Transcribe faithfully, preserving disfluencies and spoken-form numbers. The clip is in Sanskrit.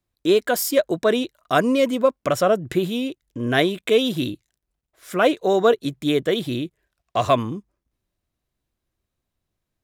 एकस्य उपरि अन्यदिव प्रसरद्भिः नैकैः फ़्लैओवर् इत्येतैः अहं